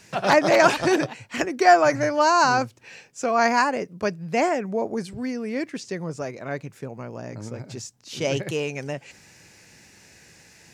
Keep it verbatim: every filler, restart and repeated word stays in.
and they and again, like they laughed. So I had it. But then what was really interesting was like, and I could feel my legs like just shaking, and then